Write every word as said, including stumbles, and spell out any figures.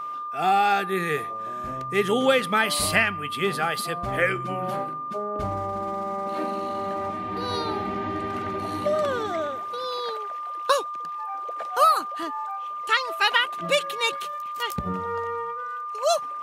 Ah, uh, there's always my sandwiches, I suppose. Oh! Oh! Time for that picnic!